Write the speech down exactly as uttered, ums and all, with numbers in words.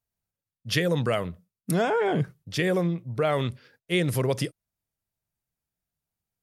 Jaylen Brown. Ah. Jaylen Brown. Eén, voor wat hij